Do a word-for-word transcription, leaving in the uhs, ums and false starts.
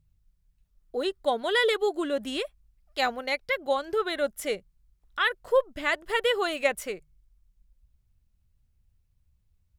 ওই কমলালেবুগুলো দিয়ে কেমন একটা গন্ধ বেরোচ্ছে আর খুব ভ্যাদভ্যাদে হয়ে গেছে।